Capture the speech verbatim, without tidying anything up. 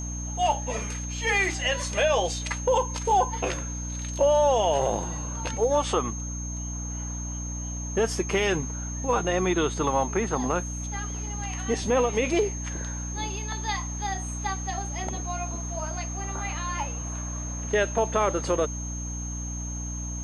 Oh, jeez, it smells. Oh, oh, oh, awesome. That's the can. What, the ammeter's still in one piece, I'm like. You smell it, Mickey? No, you know the, the stuff that was in the bottle before, like went in my eyes. Yeah, it popped out, it sort of